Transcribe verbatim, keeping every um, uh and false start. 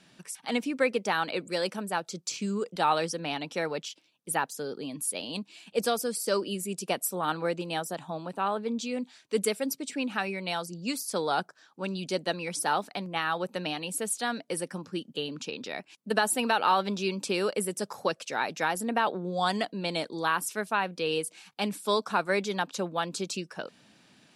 And if you break it down, it really comes out to two dollars a manicure, which is absolutely insane. It's also so easy to get salon-worthy nails at home with Olive and June. The difference between how your nails used to look when you did them yourself and now with the Mani system is a complete game changer. The best thing about Olive and June, too, is it's a quick dry. Dries in about one minute, lasts for five days, and full coverage in up to one to two coats.